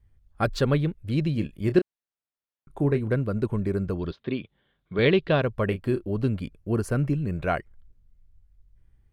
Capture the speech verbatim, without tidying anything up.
அச்சமயம் வீதியில் எதிர் கூடையுடன் வந்து கொண்டிருந்த ஒரு ஸ்திரீ வேளைக்காரப் படைக்கு ஒதுங்கி ஒரு சந்தில் நின்றாள்.